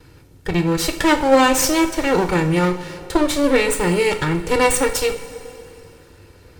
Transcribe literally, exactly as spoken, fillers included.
그리고 시카고와 시애틀을 오가며 통신회사의 안테나 설치